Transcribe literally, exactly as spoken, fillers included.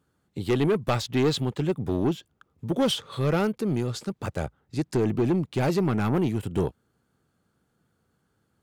ییٚلہ مےٚ bus day یس متعلق بوٗز بہٕ گوس حٲران تہٕ مےٚ ٲس نہٕ پتاہ ز طٲلب علم کیٛاز مناون یُتھ دۄہ۔